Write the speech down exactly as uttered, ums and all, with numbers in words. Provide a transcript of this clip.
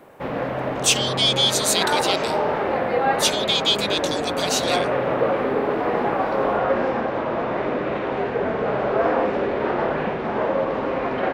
邱丽丽是谁推荐的？邱丽丽给你投的拍戏啊？